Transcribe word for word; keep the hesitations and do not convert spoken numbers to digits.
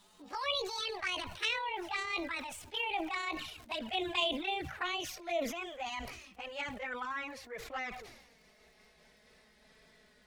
Born again by the power of God, by the Spirit of God. They've been made new. Christ lives in them, and yet their lives reflect